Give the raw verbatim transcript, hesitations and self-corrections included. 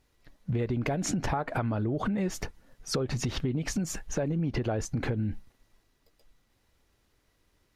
Wer den ganzen Tag am Malochen ist, sollte sich wenigstens seine Miete leisten können.